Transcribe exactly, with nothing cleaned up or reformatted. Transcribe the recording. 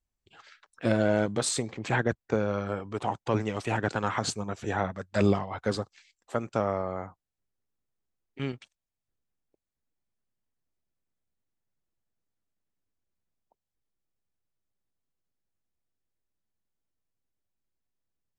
آه بس يمكن في حاجات آه بتعطلني، او في حاجات انا حاسس ان انا فيها بتدلع وهكذا. فانت. مم.